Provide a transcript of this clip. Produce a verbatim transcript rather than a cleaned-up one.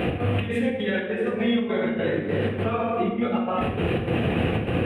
किसने किया, ये सब नहीं होगा। सब